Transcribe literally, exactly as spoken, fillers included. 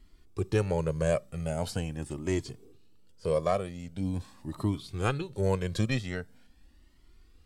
put them on the map, and now I'm saying as a legend. So a lot of these new recruits, and I knew going into this year,